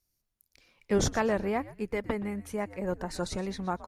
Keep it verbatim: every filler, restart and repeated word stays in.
Euskal Herriak independentziak edota sozialismoak